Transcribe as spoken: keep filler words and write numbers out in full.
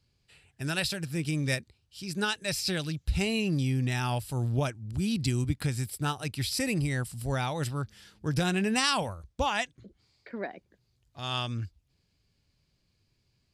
And then I started thinking that he's not necessarily paying you now for what we do, because it's not like you're sitting here for four hours. We're we're done in an hour. But correct. Um